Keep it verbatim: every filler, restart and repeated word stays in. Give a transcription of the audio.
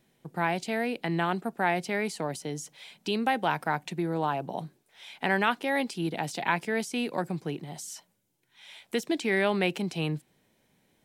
proprietary and non-proprietary sources deemed by BlackRock to be reliable, and are not guaranteed as to accuracy or completeness. This material may contain